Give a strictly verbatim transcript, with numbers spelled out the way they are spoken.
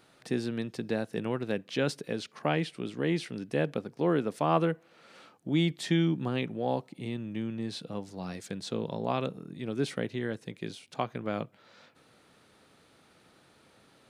baptism into death, in order that just as Christ was raised from the dead by the glory of the Father, we too might walk in newness of life. And so a lot of, you know, this right here, I think, is talking about